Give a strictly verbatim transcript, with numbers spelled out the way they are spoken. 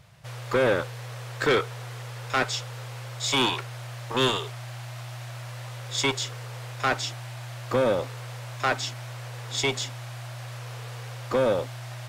ご、く、はち、し、に、しち、はち、ご、はち、しち、ご、